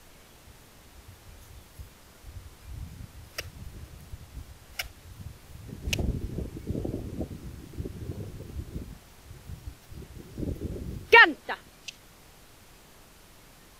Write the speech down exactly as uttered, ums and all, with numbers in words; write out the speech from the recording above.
Canta!